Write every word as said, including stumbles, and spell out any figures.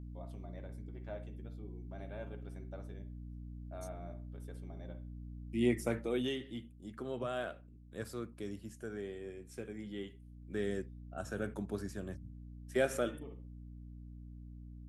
o a su manera. Siento que cada quien tiene su manera de representarse, uh, pues a su manera. Sí, exacto. Oye, ¿y, y cómo va eso que dijiste de ser D J, de hacer composiciones? ¿Sí has sal-